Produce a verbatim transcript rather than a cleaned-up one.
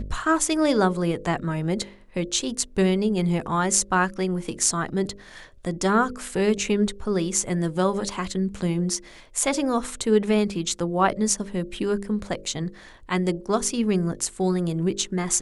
passingly lovely at that moment, her cheeks burning and her eyes sparkling with excitement, the dark fur-trimmed pelisse and the velvet hat and plumes setting off to advantage the whiteness of her pure complexion and the glossy ringlets falling in rich masses